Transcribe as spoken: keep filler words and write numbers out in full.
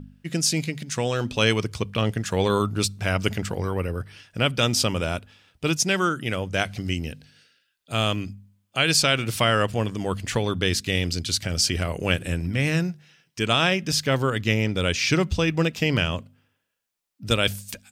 you can sync a controller and play with a clipped-on controller or just have the controller or whatever. And I've done some of that, but it's never, you know, that convenient. Um, I decided to fire up one of the more controller-based games and just kind of see how it went. And man, did I discover a game that I should have played when it came out, that I, f-